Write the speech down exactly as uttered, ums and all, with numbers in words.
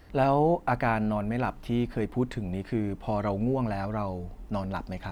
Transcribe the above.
แล้วอาการนอนไม่หลับที่เคยพูดถึงนี้คือพอเราง่วงแล้วเรานอนหลับไหมครับ